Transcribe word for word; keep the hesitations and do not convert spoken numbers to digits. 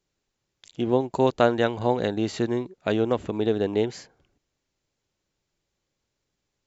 Evon Kow Tang Liang Hong and Lee Seng are you not familiar with the names